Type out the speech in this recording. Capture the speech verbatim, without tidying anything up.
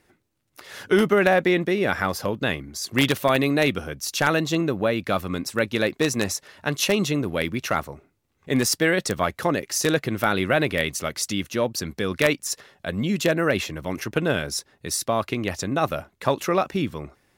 Uber and Airbnb are household names, redefining neighbourhoods, challenging the way governments regulate business, and changing the way we travel. In the spirit of iconic Silicon Valley renegades like Steve Jobs and Bill Gates, a new generation of entrepreneurs is sparking yet another cultural upheaval